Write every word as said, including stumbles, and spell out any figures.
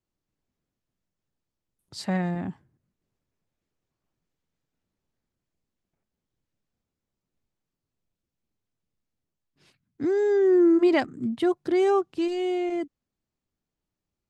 Sí, Mm, mira, yo creo que